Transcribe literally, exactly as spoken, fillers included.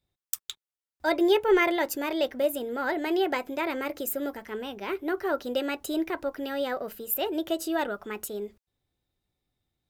Od ng'iepo mar loch mar Lake Basin Mall manie bath ndara mar Kisumu Kakamega nokawo kinde matin kapok ne oyaw ofise nikech ywaruok matin.